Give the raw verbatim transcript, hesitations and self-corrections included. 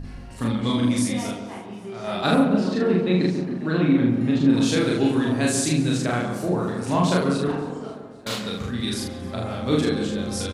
from the moment he sees it. Uh, I don't necessarily think it's really even mentioned in the show that Wolverine has seen this guy before, because Longshot was the previous uh, Mojo Vision episode.